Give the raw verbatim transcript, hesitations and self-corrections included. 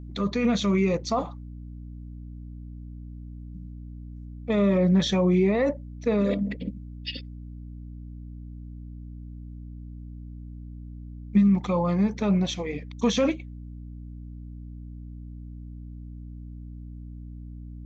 انت قلت لي نشويات صح؟ آه نشويات. آه من مكونات النشويات كشري.